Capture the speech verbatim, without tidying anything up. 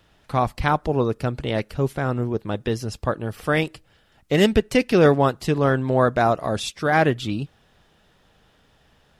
Croft Capital, the company I co-founded with my business partner Frank, and in particular want to learn more about our strategy,